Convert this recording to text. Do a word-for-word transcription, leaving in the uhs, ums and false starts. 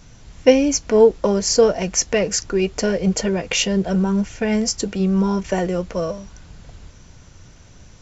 Facebook also expects greater interaction among friends to be more valuable